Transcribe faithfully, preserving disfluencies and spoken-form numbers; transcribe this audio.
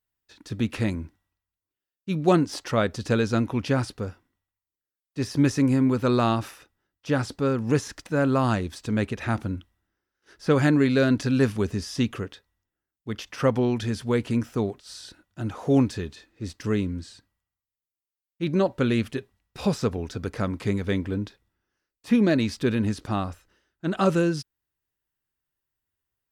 to be king. He once tried to tell his uncle Jasper. Dismissing him with a laugh, Jasper risked their lives to make it happen. So Henry learned to live with his secret, which troubled his waking thoughts and haunted his dreams. He'd not believed it possible to become King of England. Too many stood in his path, and others